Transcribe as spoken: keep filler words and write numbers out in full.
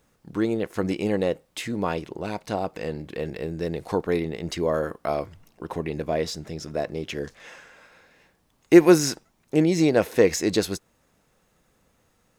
bringing it from the internet to my laptop and, and, and then incorporating it into our uh, recording device and things of that nature. It was an easy enough fix. It just was